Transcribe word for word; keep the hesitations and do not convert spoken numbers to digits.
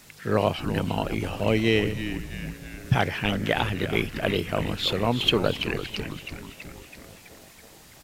راهنمایی های فرهنگ اهل بیت علیهم السلام صورت گرفته.